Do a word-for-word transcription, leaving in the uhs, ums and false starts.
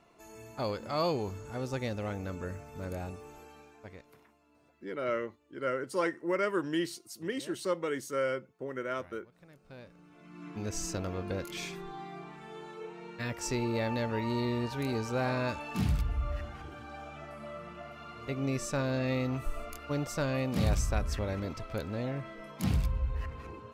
Oh, oh, I was looking at the wrong number. My bad. Fuck it. You know, you know, it's like whatever Mish, Mish or somebody said, pointed out right, that. What can I put in this son of a bitch? Axie, I've never used. We use that. Igni sign, wind sign. Yes, that's what I meant to put in there.